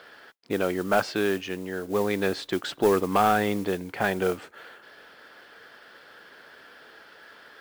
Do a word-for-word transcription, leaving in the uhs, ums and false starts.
you know, your message and your willingness to explore the mind and kind of